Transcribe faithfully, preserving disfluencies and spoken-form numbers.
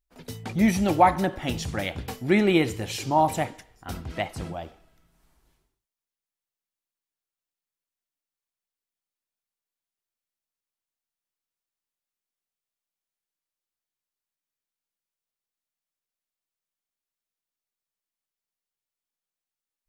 Using the Wagner paint sprayer really is the smarter and better way.